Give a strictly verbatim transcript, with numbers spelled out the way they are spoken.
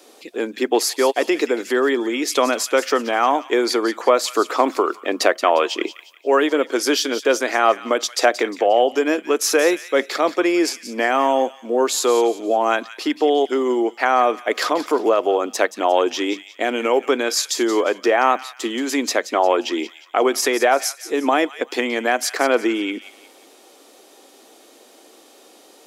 in people's skill. I think at the very least on that spectrum now is a request for comfort in technology, or even a position that doesn't have much tech involved in it, let's say. But companies now more so want people who have a comfort level in technology and an openness to adapt to using technology. I would say that's, in my opinion, that's kind of the